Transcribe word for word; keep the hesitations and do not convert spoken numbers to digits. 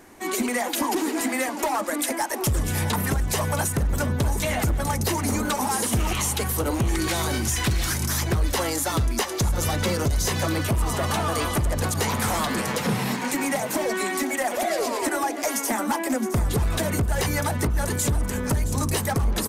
Give me that fruit, give me that Barbara, check out the truth. I feel like Chuck when I step in the booth. Jumping like Judy, you know how I do. Stick for the Mulianis. Now we playing zombies. Choppers like Beto, that shit come in cases. Start calling they think that bitch man call me. Give me that Hogan, give me that Hogan. Hit her like H-Town, knocking them down. thirty thirty in my dick, know the truth. Thanks Lucas, got my bitch